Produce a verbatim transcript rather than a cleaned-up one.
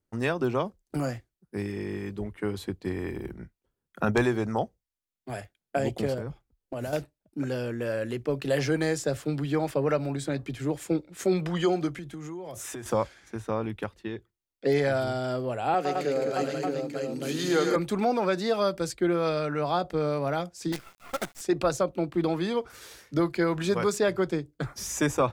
dernière déjà. Ouais. Et donc, euh, c'était un bel événement. Ouais. Avec, euh, voilà, le, le, l'époque, la jeunesse à fond bouillant. Enfin voilà, Montluçon est depuis toujours. Fond, fond bouillant depuis toujours. C'est ça, c'est ça, le quartier. Et euh, voilà, avec, avec, euh, avec, avec, avec, avec une vie euh, comme tout le monde, on va dire, parce que le, le rap, euh, voilà, si, c'est pas simple non plus d'en vivre. Donc, euh, obligé ouais. de bosser à côté. C'est ça.